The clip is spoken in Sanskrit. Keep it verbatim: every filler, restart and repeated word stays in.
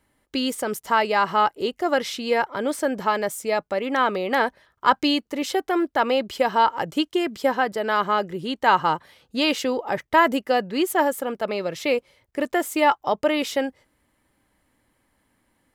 पी संस्थायाः एकवर्षीय अनुसन्धानस्य परिणामेण अपि त्रिशतं तमेभ्यः अधिकेभ्यः जनाः गृहीताः, येषु अष्टाधिक द्विसहस्रं तमे वर्षे कृतस्य ऑपरेशन्